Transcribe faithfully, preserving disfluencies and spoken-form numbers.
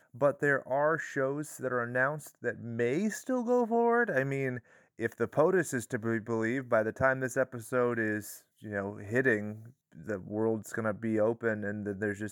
but there are shows that are announced that may still go forward. I mean, if the POTUS is to be believed, by the time this episode is, you know, hitting, the world's going to be open and there's just